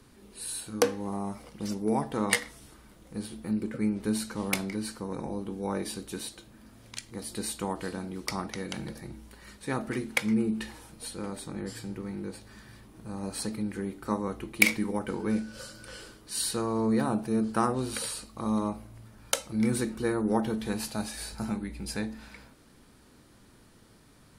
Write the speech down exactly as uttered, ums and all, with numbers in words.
So uh, when the water is in between this cover and this cover, all the voice it just gets distorted and you can't hear anything. So yeah, pretty neat. So, uh, Sony Ericsson doing this uh, secondary cover to keep the water away. So yeah, there, that was uh, a music player water test, as we can say.